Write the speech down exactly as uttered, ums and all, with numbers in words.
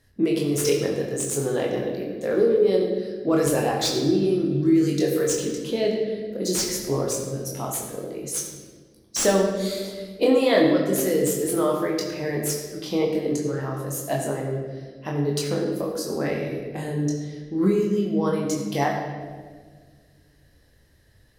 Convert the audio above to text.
making a statement that this isn't an identity that they're living in. What does that actually mean? Really differs kid to kid, but just explore some of those possibilities. So in the end, what this is, is an offering to parents who can't get into my office as I'm having to turn folks away, and really wanting to get